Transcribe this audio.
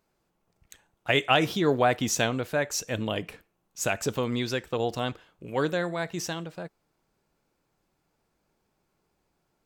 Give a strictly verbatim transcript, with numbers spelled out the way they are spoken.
I, I hear wacky sound effects and like saxophone music the whole time. Were there wacky sound effects?